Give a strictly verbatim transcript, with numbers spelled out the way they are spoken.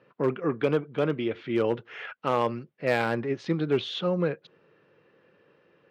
or or gonna gonna be a field, um, and it seems that there's so much